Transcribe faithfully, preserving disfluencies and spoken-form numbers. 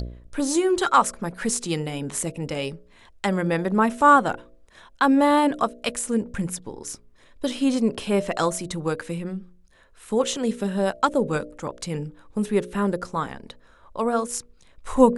presumed to ask my Christian name the second day, and remembered my father, a man of excellent principles, but he didn't care for Elsie to work for him. Fortunately for her, other work dropped in once we had found a client, or else, poor